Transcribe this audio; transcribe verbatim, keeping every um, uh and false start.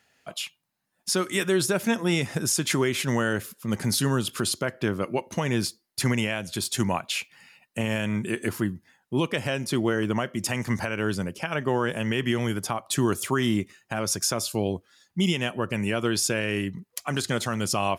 much. So yeah, there's definitely a situation where from the consumer's perspective, at what point is too many ads just too much? And if we look ahead to where there might be ten competitors in a category and maybe only the top two or three have a successful media network and the others say, I'm just going to turn this off.